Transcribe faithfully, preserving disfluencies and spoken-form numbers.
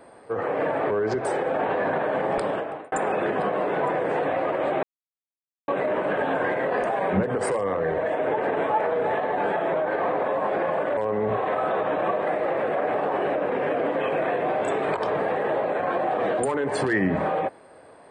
Where is it? Magnify. On. One and three.